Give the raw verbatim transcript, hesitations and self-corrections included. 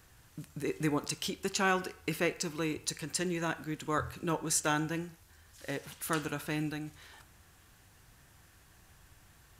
they, they want to keep the child effectively, to continue that good work, notwithstanding uh, further offending.